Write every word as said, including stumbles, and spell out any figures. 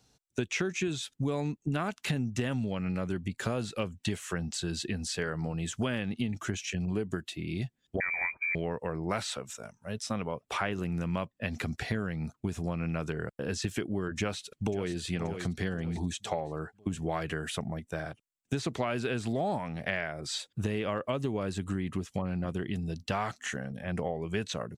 The churches will not condemn one another because of differences in ceremonies when in Christian liberty, more or less of them, right? It's not about piling them up and comparing with one another as if it were just boys, just you know, boys, comparing boys. who's taller, who's wider, something like that. This applies as long as they are otherwise agreed with one another in the doctrine and all of its articles.